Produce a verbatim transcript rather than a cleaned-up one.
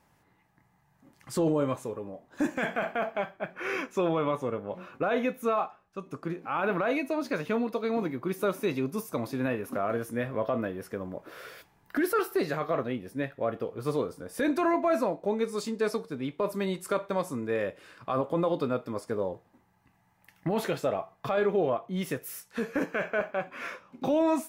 そう思います、俺も。そう思います、俺も。来月は、ちょっとクリ、あーでも来月はもしかしたらヒョンモルとかモドキをクリスタルステージ移すかもしれないですから、あれですね。わかんないですけども。クリスタルステージで測るのいいですね。割と良さそうですね。セントラルパイソン今月の身体測定で一発目に使ってますんで、あの、こんなことになってますけど、もしかしたら変える方がいい説。コーンス